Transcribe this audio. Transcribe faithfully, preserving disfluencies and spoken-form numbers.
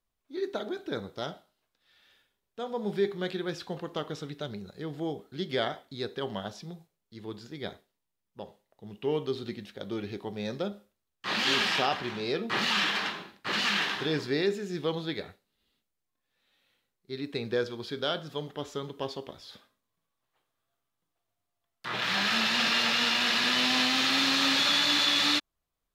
E ele está aguentando, tá? Então vamos ver como é que ele vai se comportar com essa vitamina. Eu vou ligar, ir até o máximo e vou desligar. Bom, como todos os liquidificadores recomendam, pulsar primeiro, três vezes e vamos ligar. Ele tem dez velocidades, vamos passando passo a passo.